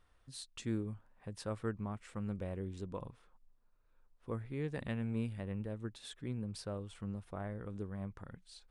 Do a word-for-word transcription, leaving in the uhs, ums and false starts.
too had suffered much from the batteries above, for here the enemy had endeavored to screen themselves from the fire of the ramparts,